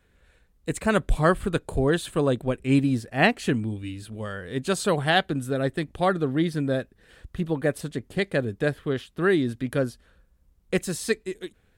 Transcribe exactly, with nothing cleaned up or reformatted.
it's kind of par for the course for like what eighties action movies were. It just so happens that I think part of the reason that people get such a kick out of Death Wish three is because it's a